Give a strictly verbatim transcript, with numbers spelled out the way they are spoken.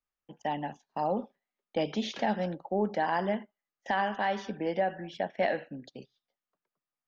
mit seiner Frau, der Dichterin Gro Dahle, zahlreiche Bilderbücher veröffentlicht.